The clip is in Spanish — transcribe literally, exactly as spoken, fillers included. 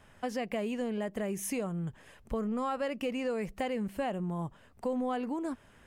haya caído en la traición por no haber querido estar enfermo, como algunos